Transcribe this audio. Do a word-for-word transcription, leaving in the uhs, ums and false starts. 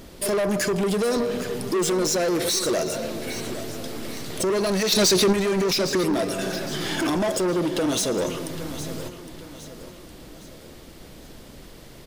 Falarning ko'pligidan o'zini zaif his qiladi. Qo'lidan hech narsa kelmaydiganga o'xshab ko'rinadi. Ammo qo'lida bitta narsa bor.